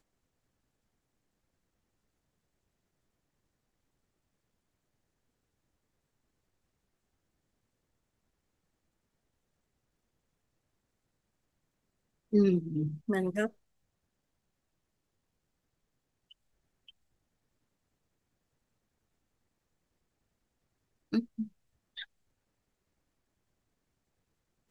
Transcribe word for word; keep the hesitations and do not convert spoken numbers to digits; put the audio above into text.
อืมมันก็ อืม